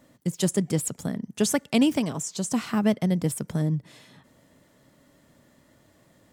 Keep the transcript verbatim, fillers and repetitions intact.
It's just a discipline, just like anything else, just a habit and a discipline.